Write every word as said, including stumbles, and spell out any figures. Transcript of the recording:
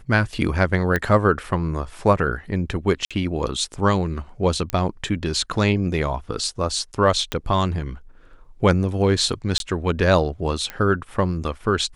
Matthew, having recovered from the flutter into which he was thrown, was about to disclaim the office thus thrust upon him, when the voice of Mister Waddell was heard from the first